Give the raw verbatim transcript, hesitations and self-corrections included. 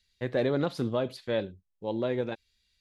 هي تقريبا نفس الفايبس فعلا، والله يا جدع.